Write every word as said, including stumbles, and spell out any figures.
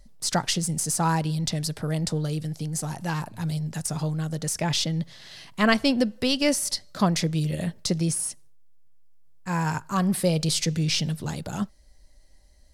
structures in society in terms of parental leave and things like that. I mean, that's a whole nother discussion. And I think the biggest contributor to this uh, unfair distribution of labour